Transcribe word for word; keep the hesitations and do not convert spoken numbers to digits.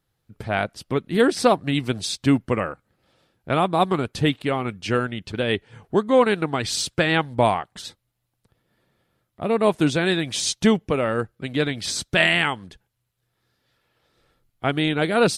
Pats. But here's something even stupider. And I'm, I'm going to take you on a journey today. We're going into my spam box. I don't know if there's anything stupider than getting spammed. I mean, I got to